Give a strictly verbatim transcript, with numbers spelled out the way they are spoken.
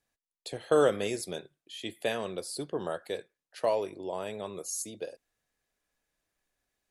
To her amazement, she found a supermarket trolley lying on the seabed.